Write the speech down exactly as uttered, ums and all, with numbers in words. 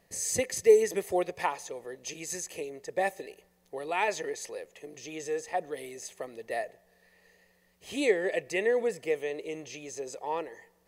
Six days before the Passover, Jesus came to Bethany, where Lazarus lived, whom Jesus had raised from the dead. Here, a dinner was given in Jesus' honor.